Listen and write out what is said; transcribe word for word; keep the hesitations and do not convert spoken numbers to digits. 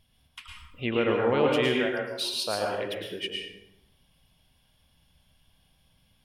He led a Royal Geographical Society expedition.